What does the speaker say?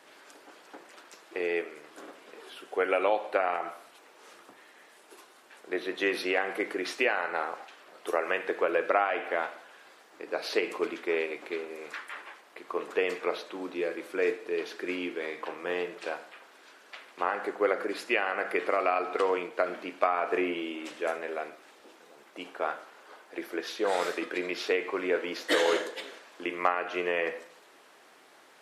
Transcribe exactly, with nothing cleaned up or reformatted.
E su quella lotta l'esegesi anche cristiana, naturalmente quella ebraica, è da secoli che, che, che contempla, studia, riflette, scrive, commenta, ma anche quella cristiana che tra l'altro in tanti padri già nell'antica riflessione dei primi secoli ha visto l'immagine